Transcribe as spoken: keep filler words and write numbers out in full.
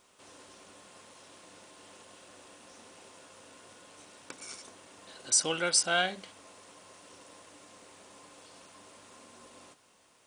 The shoulder side,